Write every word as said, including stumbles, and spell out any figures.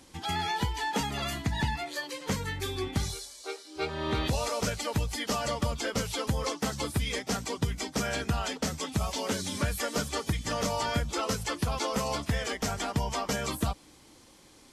Čobuci varovo tebe šelmuro kako sije, kako dujču klenaj, kako čavore mesemesko ciknoro, entralesko čavoro, kere kanavova velsa.